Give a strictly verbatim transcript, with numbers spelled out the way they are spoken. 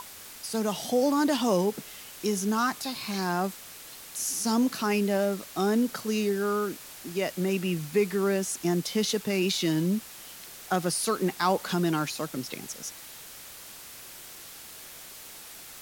So to hold on to hope is not to have some kind of unclear yet maybe vigorous anticipation of a certain outcome in our circumstances.